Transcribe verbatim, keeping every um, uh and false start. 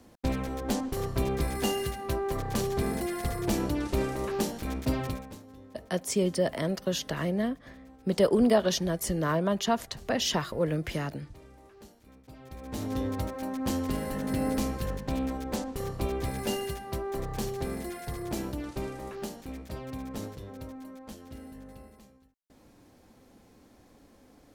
Erzielte Endre Steiner mit der ungarischen Nationalmannschaft bei Schacholympiaden.